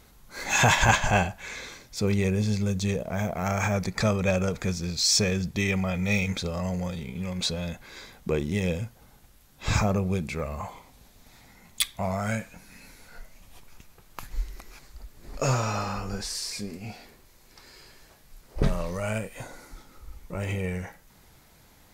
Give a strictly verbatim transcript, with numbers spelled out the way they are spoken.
So yeah, this is legit. I, I have to cover that up because it says D in my name, so I don't want you, you know what I'm saying? But yeah, how to withdraw. All right. Uh, let's see. All right. Right here.